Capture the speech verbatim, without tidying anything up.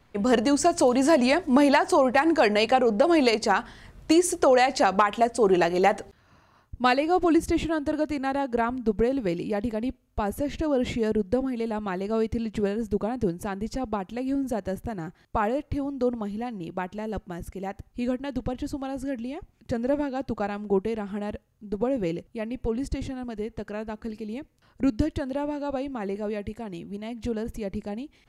भरदिवसा चोरी झाली आहे। महिला चोरट्यांकडून एका वृद्ध महिलेच्या तीस तोळ्याच्या बाटल्या चोरीला गेल्यात। मालेगाव पोलीस स्टेशन अंतर्गत येणाऱ्या ग्राम दुबळेलवेल या ठिकाणी पासष्ट वर्षीय वृद्ध महिलेला मालेगाव येथील ज्वेलर्स दुकानातून चांदीच्या बाटल्या घेऊन जात असताना पाळत ठेवून दोन महिलांनी बाटल्या लपमास केल्यात। ही घटना दुपारच्या सुमारास घडली आहे। चंद्रभागा तुकाराम गोटे राहणार दुबळवेल यांनी पोलीस स्टेशनमध्ये तक्रार दाखल केली आहे। वृद्ध चंद्रभागाबाई मालेगाव या ठिकाणी विनायक ज्वेलर्स या ठिकाणी